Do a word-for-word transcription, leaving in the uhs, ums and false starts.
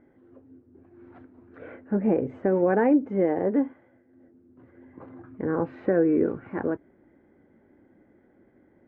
Okay, so what I did, and I'll show you how.